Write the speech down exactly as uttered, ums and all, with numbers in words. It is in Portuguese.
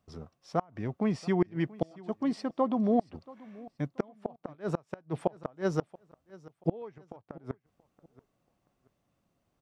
sabe? Eu conhecia o Iponte, eu conhecia todo mundo. Então, Fortaleza, a sede do Fortaleza, hoje o Fortaleza